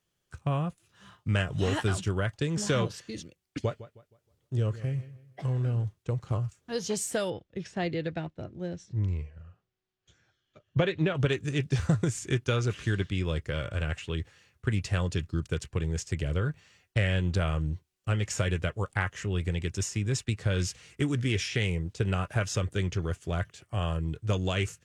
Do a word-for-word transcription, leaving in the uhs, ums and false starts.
Cough. Matt Wolf yeah. is directing. Wow, so, excuse me. What? What? What? What? You okay? Oh no! Don't cough. I was just so excited about that list. Yeah, but it no, but it it does it does appear to be like a, an actually pretty talented group that's putting this together, and um, I'm excited that we're actually going to get to see this because it would be a shame to not have something to reflect on the life